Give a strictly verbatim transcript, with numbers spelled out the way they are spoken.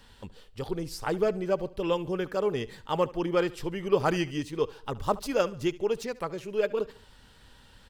যখন এই সাইবার নিরাপত্তা লঙ্ঘনের কারণে আমার পরিবারের ছবিগুলো হারিয়ে গিয়েছিল আর ভাবছিলাম যে করেছে তাকে শুধু একবার